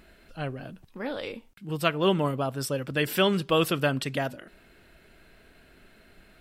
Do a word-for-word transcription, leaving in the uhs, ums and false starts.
I read. Really? We'll talk a little more about this later, but they filmed both of them together.